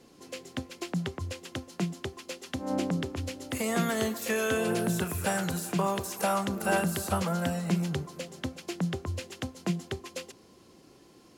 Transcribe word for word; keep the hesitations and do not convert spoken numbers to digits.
Images of endless walks down that summer lane.